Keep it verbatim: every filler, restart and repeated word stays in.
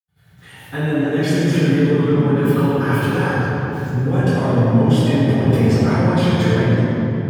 And then the next thing is going to be a little bit more difficult after that. What are the most important things I want you to train